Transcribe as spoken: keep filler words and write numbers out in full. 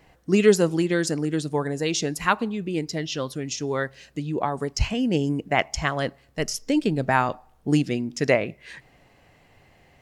leaders of leaders and leaders of organizations, how can you be intentional to ensure that you are retaining that talent that's thinking about leaving today?